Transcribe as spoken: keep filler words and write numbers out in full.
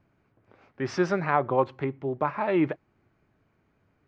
This isn't how God's people behave.